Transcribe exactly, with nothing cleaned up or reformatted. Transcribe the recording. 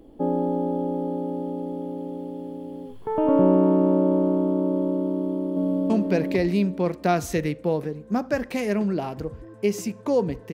Non perché gli importasse dei poveri, ma perché era un ladro e siccome